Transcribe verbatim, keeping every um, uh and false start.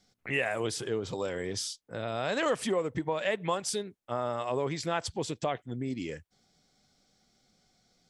Yeah, it was it was hilarious. Uh, and there were a few other people. Ed Munson, uh, although he's not supposed to talk to the media.